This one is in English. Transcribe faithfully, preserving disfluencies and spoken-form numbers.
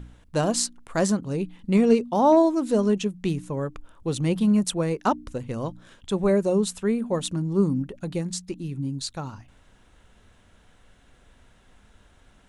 Thus, presently, nearly all the village of Beethorpe was making its way up the hill to where those three horsemen loomed against the evening sky.